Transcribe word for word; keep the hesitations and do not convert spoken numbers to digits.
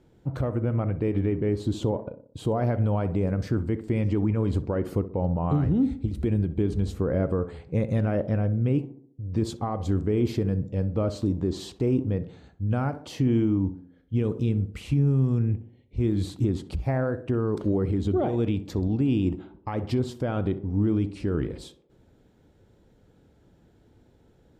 cover them on a day-to-day basis, so so I have no idea. And I'm sure Vic Fangio, we know he's a bright football mind. Mm-hmm. He's been in the business forever. And, and I and I make this observation and, and thusly this statement not to, you know, impugn his his character or his ability right. to lead. I just found it really curious.